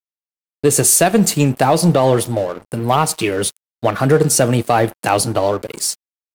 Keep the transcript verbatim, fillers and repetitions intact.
This is seventeen thousand dollars more than last year's one hundred seventy-five thousand dollars base.